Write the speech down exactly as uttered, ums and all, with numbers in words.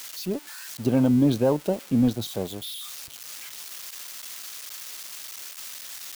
generen més deute i més despeses.